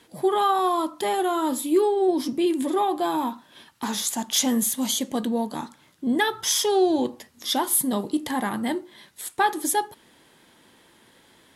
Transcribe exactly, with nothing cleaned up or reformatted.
Hurra, teraz, już, bij wroga! Aż zatrzęsła się podłoga. Naprzód! Wrzasnął i taranem wpadł w zap...